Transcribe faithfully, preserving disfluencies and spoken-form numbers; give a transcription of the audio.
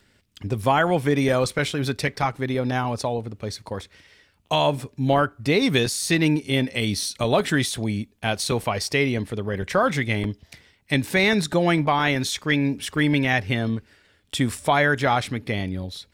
the viral video, especially it was a TikTok video now, it's all over the place, of course, of Mark Davis sitting in a, a luxury suite at SoFi Stadium for the Raider-Charger game, and fans going by and scream, screaming at him to fire Josh McDaniels.